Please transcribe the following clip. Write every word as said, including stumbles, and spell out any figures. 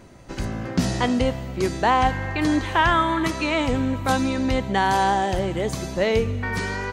And if you're back in town again from your midnight escapade,